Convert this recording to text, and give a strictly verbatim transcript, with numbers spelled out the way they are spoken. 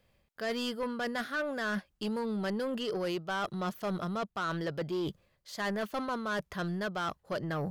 ꯀꯔꯤꯒꯨꯝꯕ ꯅꯍꯥꯛꯅ ꯏꯃꯨꯡ ꯃꯅꯨꯡꯒꯤ ꯑꯣꯏꯕ ꯃꯐꯝ ꯑꯃ ꯄꯥꯝꯂꯕꯗꯤ ꯁꯥꯟꯅꯐꯝ ꯑꯃ ꯊꯝꯅꯕ ꯍꯣꯠꯅꯧ꯫